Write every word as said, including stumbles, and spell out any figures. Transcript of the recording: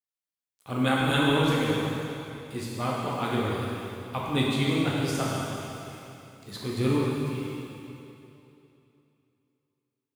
और मैं अपने अनुभव से कहता हूँ, इस बात को आगे बढ़ाएँ, अपने जीवन का हिस्सा बनाएँ, इसको ज़रूर कीजिए।